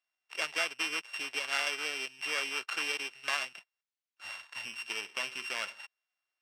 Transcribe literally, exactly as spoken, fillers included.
I'm glad to be with you again. I really enjoy your creative mind. Thanks, Dave. Thank you so much.